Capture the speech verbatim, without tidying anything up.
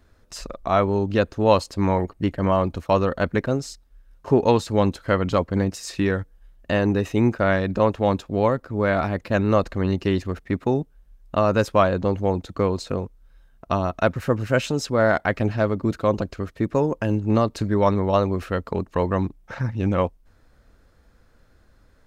I will get lost among big amount of other applicants who also want to have a job in I T sphere. And I think I don't want to work where I cannot communicate with people. Uh, that's why I don't want to go. So uh, I prefer professions where I can have a good contact with people and not to be one-on-one with a code program, you know.